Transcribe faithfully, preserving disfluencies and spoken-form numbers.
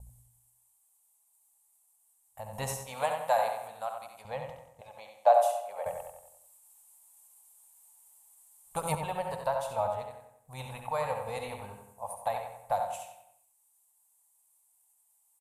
And this event type will not be event, it will be touch event. To implement the touch logic, we will require a variable of type touch.